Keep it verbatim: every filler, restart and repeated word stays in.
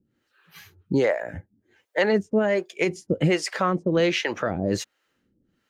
Yeah. And it's like, it's his consolation prize